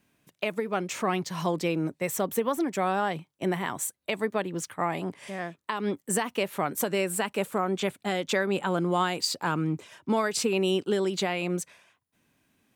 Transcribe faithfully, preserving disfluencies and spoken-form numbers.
everyone trying to hold in their sobs. There wasn't a dry eye in the house. Everybody was crying. Yeah. Um, Zac Efron. So there's Zac Efron, Jeff, uh, Jeremy Allen White, um, Maura Tierney, Lily James.